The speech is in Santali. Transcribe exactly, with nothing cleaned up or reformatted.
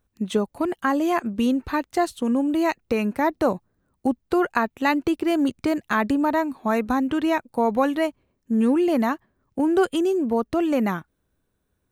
ᱡᱚᱠᱷᱚᱱ ᱟᱞᱮᱭᱟᱜ ᱵᱤᱱ ᱯᱷᱟᱨᱪᱟ ᱥᱩᱱᱩᱢ ᱨᱮᱭᱟᱜ ᱴᱮᱝᱠᱟᱨ ᱫᱚ ᱩᱛᱛᱚᱨ ᱟᱴᱞᱟᱱᱴᱤᱠ ᱨᱮ ᱢᱤᱫᱴᱟᱝ ᱟᱹᱰᱤ ᱢᱟᱨᱟᱝ ᱦᱚᱭᱼᱵᱷᱟᱱᱰᱩ ᱨᱮᱭᱟᱜ ᱠᱚᱵᱚᱞ ᱨᱮ ᱧᱩᱨ ᱞᱮᱱᱟ ᱩᱱᱫᱚ ᱤᱧᱤᱧ ᱵᱚᱛᱚᱨ ᱞᱮᱱᱟ ᱾